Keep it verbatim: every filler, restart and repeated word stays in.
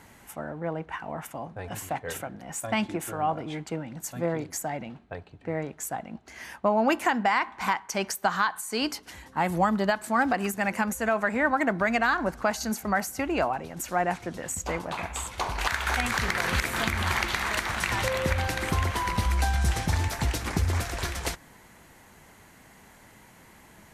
for a really powerful Thank effect you, from this. Thank, Thank you, you for all much. that you're doing. It's Thank very you. exciting. Thank you. Very exciting. Well, when we come back, Pat takes the hot seat. I've warmed it up for him, but he's going to come sit over here. We're going to bring it on with questions from our studio audience right after this. Stay with us. Thank you both so much.